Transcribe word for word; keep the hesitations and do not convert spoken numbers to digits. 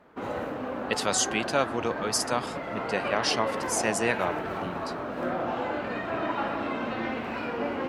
Etwas später wurde Eustach mit der Herrschaft Caesarea belegt.